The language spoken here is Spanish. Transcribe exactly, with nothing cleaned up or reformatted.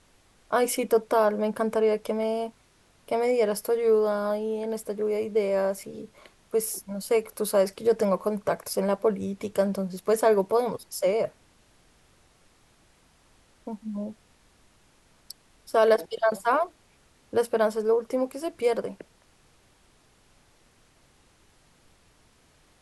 Ay, sí, total, me encantaría que me, que me dieras tu ayuda y en esta lluvia de ideas y pues no sé, tú sabes que yo tengo contactos en la política, entonces pues algo podemos hacer. Ujú. O sea, la esperanza, la esperanza es lo último que se pierde.